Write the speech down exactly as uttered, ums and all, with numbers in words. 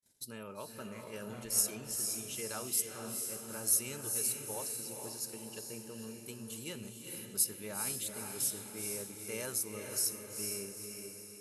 na Europa, né, é onde as ciências em geral estão é, trazendo respostas e coisas que a gente até então não entendia, né? Você vê Einstein, você vê ali Tesla, você vê